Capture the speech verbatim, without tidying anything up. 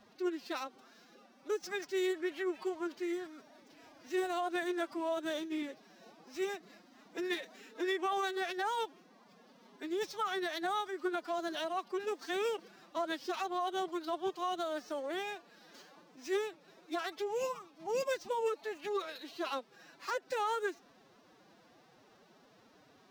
دون الشعب. بس فلسطين بيجوكم فلسطين زين، هذا إلك وهذا إلي زين. اللي اللي باوع الإعلام اللي يسمع الإعلام يقول لك هذا العراق كله بخير، هذا الشعب هذا بالضبط هذا سويه زين. يعني انتم مو مو بس موتوا الجوع الشعب، حتى هذا